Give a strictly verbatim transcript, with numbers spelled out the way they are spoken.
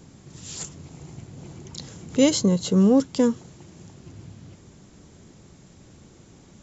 песня тимурки